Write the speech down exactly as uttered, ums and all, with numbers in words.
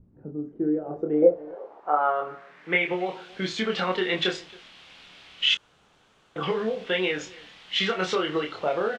Cousin's Curiosity. Um, Mabel, who's super talented and just... She, her whole thing is, she's not necessarily really clever,